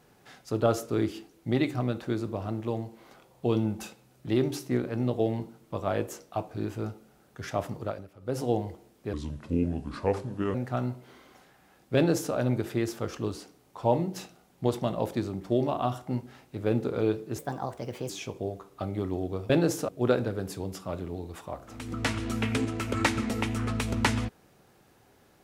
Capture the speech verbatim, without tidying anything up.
sodass durch medikamentöse Behandlung und Lebensstiländerung bereits Abhilfe geschaffen oder eine Verbesserung der Symptome geschaffen werden kann. Wenn es zu einem Gefäßverschluss kommt, muss man auf die Symptome achten. Eventuell ist dann auch der Gefäßchirurg, Angiologe, wenn es zu, oder Interventionsradiologe gefragt.